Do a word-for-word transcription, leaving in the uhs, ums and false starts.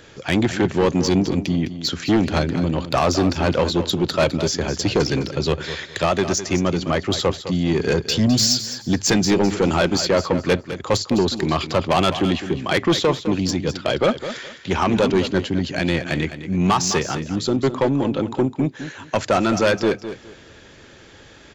eingeführt worden sind und die zu vielen Teilen immer noch da sind, halt auch so zu betreiben, dass sie halt sicher sind. Also gerade das Thema, dass Microsoft die äh, Teams-Lizenzierung für ein halbes Jahr komplett kostenlos gemacht hat, war natürlich für Microsoft ein riesiger Treiber. Die haben dadurch natürlich eine, eine Masse an Usern bekommen und an Kunden. Auf der anderen Seite